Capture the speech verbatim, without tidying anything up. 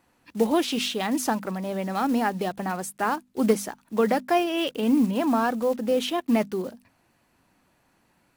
බොහෝ ශිෂ්‍යයන් සංක්‍රමණය වෙනවා මේ අධ්‍යාපන අවස්ථා උදෙසා. ගොඩක් අය ඒ එන්නේ මාර්ගෝපදේශයක් නැතුව.